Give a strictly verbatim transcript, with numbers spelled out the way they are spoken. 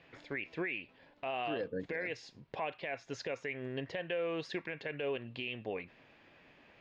Three, three. Uh, three I think, various yeah. podcasts discussing Nintendo, Super Nintendo, and Game Boy